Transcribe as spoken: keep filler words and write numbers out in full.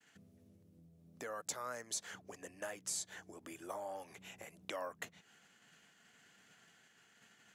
There are times when the nights will be long and dark,